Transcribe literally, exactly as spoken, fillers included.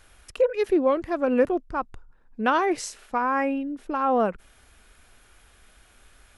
Ask him if he won't have a little pup. Nice, fine flower.